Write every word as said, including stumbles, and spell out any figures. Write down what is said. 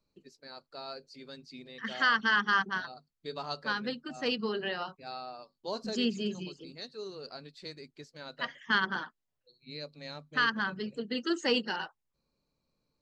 इसमें आपका जीवन जीने का, हाँ हाँ हाँ हाँ या विवाह हाँ, करने बिल्कुल का, सही बोल रहे हो आप। या बहुत सारी जी जी चीजें जी जी। होती हैं जो अनुच्छेद इक्कीस में आता है। हाँ हाँ ये अपने आप में हाँ एक हाँ, बहुत बिल्कुल बिल्कुल सही कहा।